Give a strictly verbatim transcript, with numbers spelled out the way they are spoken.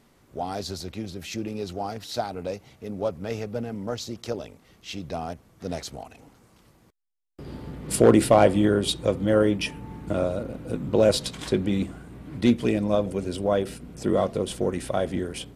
Wise is accused of shooting his wife Saturday in what may have been a mercy killing. She died the next morning. forty-five years of marriage, uh, blessed to be deeply in love with his wife throughout those forty-five years.